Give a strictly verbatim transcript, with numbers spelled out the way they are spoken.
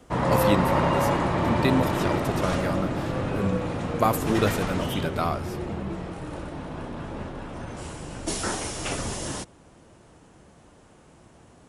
Auf jeden Fall. Das, den mochte ich auch total gerne. Und war froh, dass er dann auch wieder da ist.